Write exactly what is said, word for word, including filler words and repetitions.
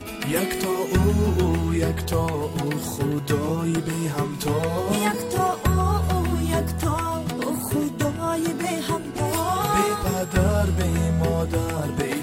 یک تا او یک تا او خدای به همتا، یک تا او یک تا او خدای به همتا، به پدر به مادر به